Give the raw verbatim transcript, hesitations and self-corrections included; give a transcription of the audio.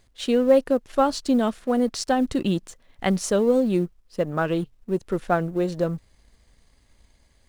"She'll wake up fast enough when it's time to eat, and so will you," said Marie, with profound wisdom.